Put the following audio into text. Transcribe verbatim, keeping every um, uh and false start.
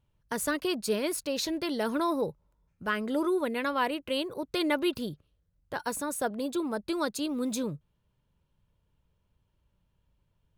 असां खे जंहिं स्टेशन ते लहिणो हो, बैंगलुरु वञण वारी ट्रेन उते न बीठी, त असां सभिनी जूं मतियूं अची मुंझियूं।